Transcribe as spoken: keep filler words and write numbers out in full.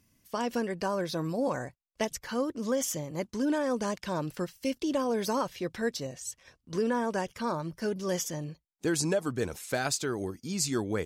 five hundred dollars or more. That's code LISTEN at Blue Nile dot com for fifty dollars off your purchase. Blue Nile dot com, code LISTEN. There's never been a faster or easier way